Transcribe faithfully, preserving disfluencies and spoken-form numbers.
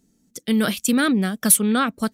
إنه اهتمامنا كصناع